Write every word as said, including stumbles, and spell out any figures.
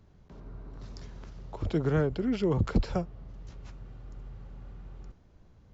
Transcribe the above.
кот играет рыжего кота